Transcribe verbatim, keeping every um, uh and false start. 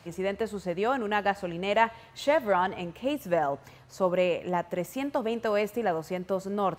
El incidente sucedió en una gasolinera Chevron en Kaysville, sobre la trescientos veinte Oeste y la doscientos Norte.